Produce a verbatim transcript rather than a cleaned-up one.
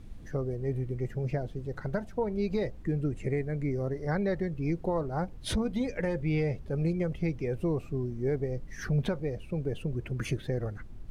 초베 내두들이 총샤서 이제 간다 초니게 균주 제례는 게 여러 안내된 뒤고라 사우디 아라비아 점링염 태계소 수 여베 흉잡에 숭배 숭구 통비식 세로나